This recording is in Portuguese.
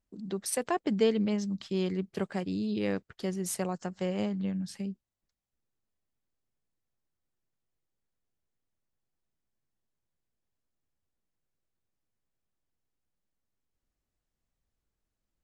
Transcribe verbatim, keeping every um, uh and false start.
do setup dele mesmo, que ele trocaria, porque às vezes, sei lá, tá velho, não sei.